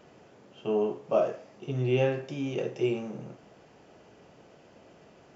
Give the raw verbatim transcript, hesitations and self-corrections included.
so but in reality I think